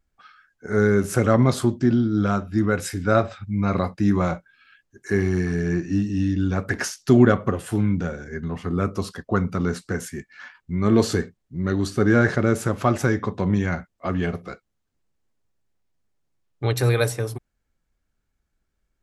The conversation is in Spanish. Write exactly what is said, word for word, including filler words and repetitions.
Eh, será más útil la diversidad narrativa eh, y, y la textura profunda en los relatos que cuenta la especie. No lo sé. Me gustaría dejar esa falsa dicotomía abierta. Muchas gracias.